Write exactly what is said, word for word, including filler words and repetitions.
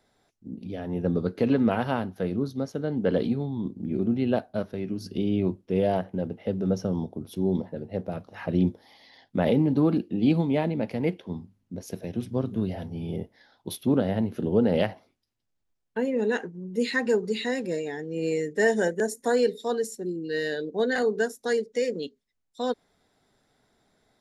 يعني لما بتكلم معاها عن فيروز مثلا بلاقيهم يقولوا لي لا فيروز ايه وبتاع، احنا بنحب مثلا ام كلثوم، احنا بنحب عبد الحليم، مع ان دول ليهم يعني مكانتهم، بس فيروز برضو يعني اسطورة يعني في الغنى يعني. ايوه، لا دي حاجه ودي حاجه يعني. ده ده ستايل خالص في ال- الغنى، وده ستايل تاني خالص.